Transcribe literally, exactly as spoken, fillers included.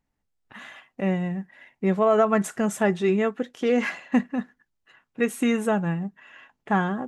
É, eu vou lá dar uma descansadinha, porque precisa, né. Tá.